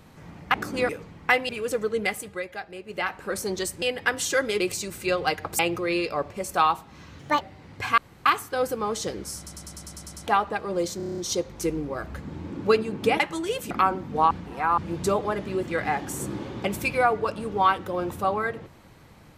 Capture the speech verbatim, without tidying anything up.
I clear you. I mean, it was a really messy breakup. Maybe that person just, I mean, I'm sure maybe it makes you feel like angry or pissed off. But past those emotions, felt that relationship didn't work. When you get, I believe you're on why you don't want to be with your ex and figure out what you want going forward.